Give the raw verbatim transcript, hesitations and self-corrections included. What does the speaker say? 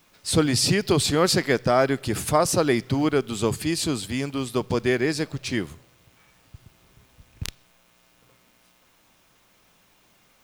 Solicito ao senhor secretário que faça a leitura dos ofícios vindos do Poder Executivo.